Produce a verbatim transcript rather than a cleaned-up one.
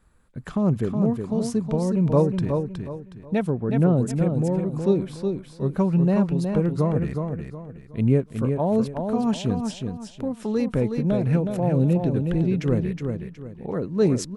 A convent more closely barred and bolted. Never were nuns kept more recluse, or golden apples better guarded. And yet, for all his precautions, poor Felipe could not help falling into the pit he dreaded, or at least